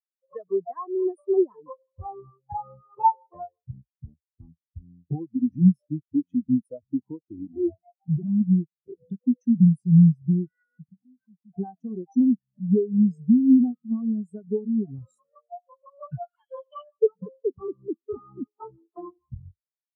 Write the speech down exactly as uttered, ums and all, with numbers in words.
Забудовано смеяние. По-дружински почетницах v hotelu. Dragi, tako čudno se mi zdi, ko si plačal račun, je izginila tvoja zagorelost.